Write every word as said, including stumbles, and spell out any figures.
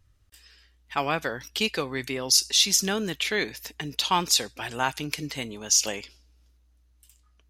However, Kiko reveals she's known the truth and taunts her by laughing continuously.